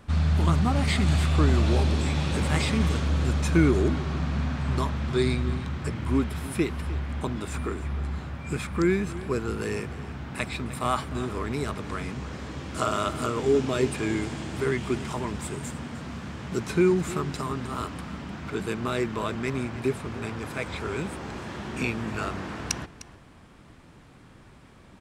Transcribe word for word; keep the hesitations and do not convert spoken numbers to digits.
Well, not actually the screw wobbling, it's actually the, the tool not being a good fit on the screw. The screws, whether they're Action Fasteners or any other brand, uh, are all made to very good tolerances. The tools sometimes aren't, because they're made by many different manufacturers in um,